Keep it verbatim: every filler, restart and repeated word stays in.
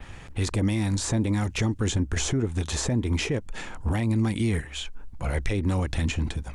His commands sending out jumpers in pursuit of the descending ship rang in my ears, but I paid no attention to them.